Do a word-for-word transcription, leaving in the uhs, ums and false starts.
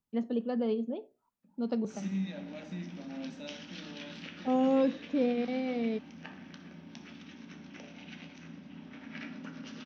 ¿Y las películas de Disney? ¿No te gustan? Sí, algo así, como esas dos. Ok.